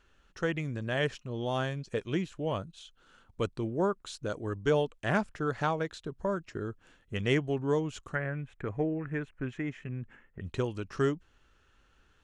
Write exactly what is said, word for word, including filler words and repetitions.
trading the national lines at least once, but the works that were built after Halleck's departure enabled Rosecrans to hold his position until the troops